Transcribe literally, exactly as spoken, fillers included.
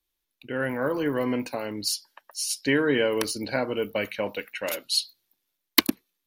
During early Roman times, Styria was inhabited by Celtic tribes.